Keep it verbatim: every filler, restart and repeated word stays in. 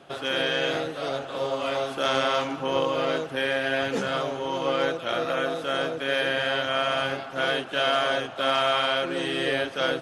เสสโตสัมโพเทนะโวทัสสะเตอัฏฐจัตตาริส